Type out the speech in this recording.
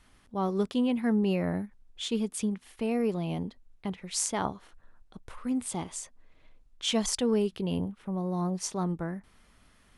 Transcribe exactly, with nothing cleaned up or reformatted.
While looking in her mirror, she had seen fairyland and herself, a princess, just awakening from a long slumber.